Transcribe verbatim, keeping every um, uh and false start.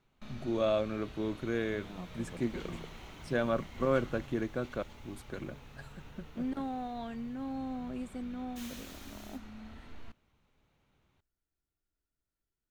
Guau, no lo puedo creer. No, qué Es que porquería. se llama Roberta quiere caca. Búscala. No, no, ese nombre, no.